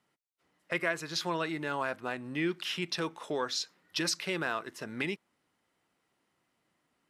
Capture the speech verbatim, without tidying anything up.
Hey guys, I just want to let you know I have my new keto course just came out. It's a mini